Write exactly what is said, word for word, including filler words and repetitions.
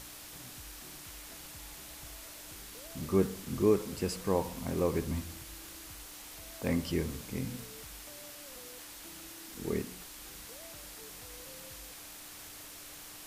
Good, good, just proc. I love it, man. Thank you. Okay. Wait.